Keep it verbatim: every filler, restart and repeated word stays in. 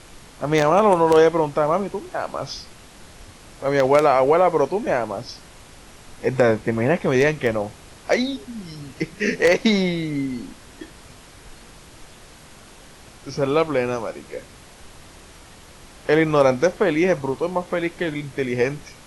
A mi mamá no, no lo voy a preguntar, mami, ¿tú me amas? A mi abuela, abuela, pero tú me amas. ¿Te imaginas que me digan que no? ¡Ay! ¡Ey! Esa es la plena, marica. El ignorante es feliz, el bruto es más feliz que el inteligente.